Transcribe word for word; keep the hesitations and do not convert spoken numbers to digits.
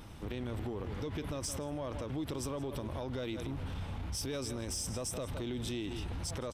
Время в город. До пятнадцатого марта будет разработан алгоритм, связанный с доставкой людей с красной